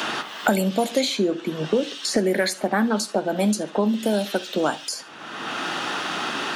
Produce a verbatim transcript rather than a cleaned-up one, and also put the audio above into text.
A l'import així obtingut se li restaran els pagaments a compte efectuats.